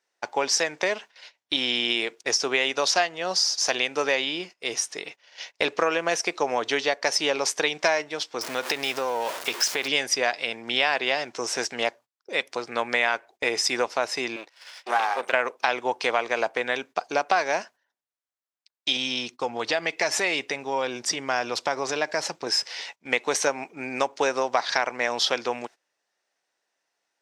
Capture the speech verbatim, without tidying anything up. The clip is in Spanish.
a call center y estuve ahí dos años. Saliendo de ahí, este, el problema es que como yo ya casi a los treinta años, pues no he tenido experiencia en mi área, entonces me ha, eh, pues no me ha eh, sido fácil wow. encontrar algo que valga la pena el, la paga. Y como ya me casé y tengo encima los pagos de la casa, pues me cuesta, no puedo bajarme a un sueldo muy